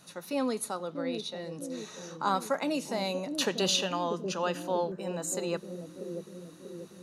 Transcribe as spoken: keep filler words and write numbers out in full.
for family celebrations, uh, for anything traditional, joyful in the city of